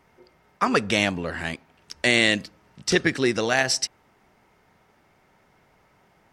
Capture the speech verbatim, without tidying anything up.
I'm a gambler, Hank, and typically the last